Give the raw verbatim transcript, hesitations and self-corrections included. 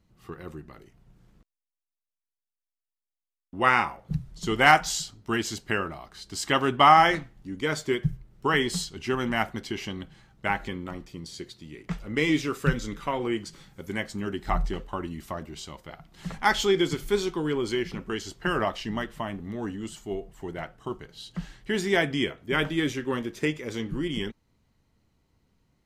for everybody. Wow. So that's Brace's paradox, discovered by, you guessed it, Brace, a German mathematician, back in nineteen sixty-eight. Amaze your friends and colleagues at the next nerdy cocktail party you find yourself at. Actually, there's a physical realization of Brace's paradox you might find more useful for that purpose. Here's the idea. The idea is you're going to take as ingredient